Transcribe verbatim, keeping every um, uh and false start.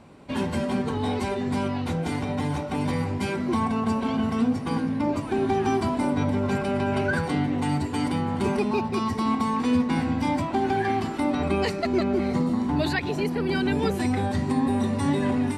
Może jakiś niespełniony muzyk.